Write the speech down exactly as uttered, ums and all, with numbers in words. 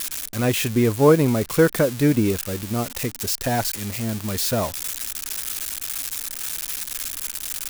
and I should be avoiding my clear-cut duty if I did not take this task in hand myself.